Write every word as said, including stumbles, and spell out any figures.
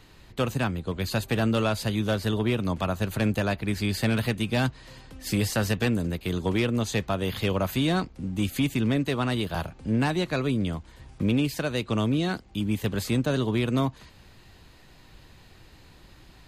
El sector cerámico, que está esperando las ayudas del gobierno para hacer frente a la crisis energética, si estas dependen de que el gobierno sepa de geografía, difícilmente van a llegar. Nadia Calviño, ministra de Economía y vicepresidenta del gobierno.